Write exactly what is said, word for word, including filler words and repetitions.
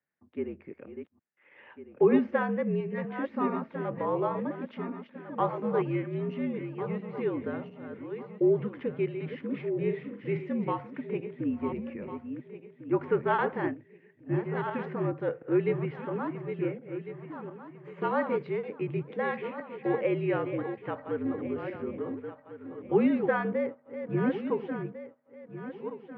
gerekiyor. O yüzden de minyatür sanatına bağlanmak için aslında yirminci yüzyılda oldukça gelişmiş bir resim baskı tekniği gerekiyor. Yoksa zaten minyatür sanatı öyle bir sanat ki sadece elitler o el yazma kitaplarına ulaşıyordu. O yüzden de geniş toplum